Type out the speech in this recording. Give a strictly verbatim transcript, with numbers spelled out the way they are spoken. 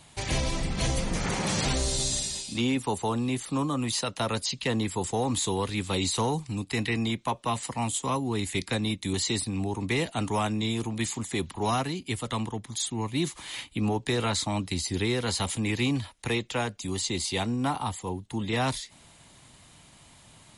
Ny vaovaon'ny finoana no isantarantsika ny vaovao amin'izao hariva izao. Notendren'ny Papa François ho hivekany diocèse-ny Morombe androany roa ambin'ny folo febroary efatra amby roapolo sy roa arivo i Mopera Jean Désiré Razafinirina, pretra diocésianina Avaho Toliary.